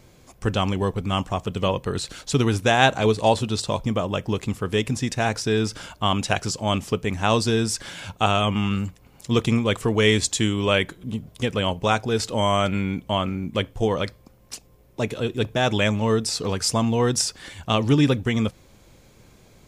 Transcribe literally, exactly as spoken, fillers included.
predominantly work with nonprofit developers. So there was that. I was also just talking about like looking for vacancy taxes, um, taxes on flipping houses, um, looking like for ways to like get like on blacklist on on like poor like like uh, like bad landlords or like slumlords. Uh, really like bringing the